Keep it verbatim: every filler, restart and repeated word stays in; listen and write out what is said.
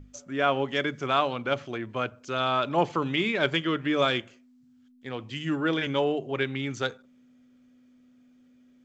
yeah, we'll get into that one definitely. But uh, no, for me, I think it would be like, you know, do you really know what it means that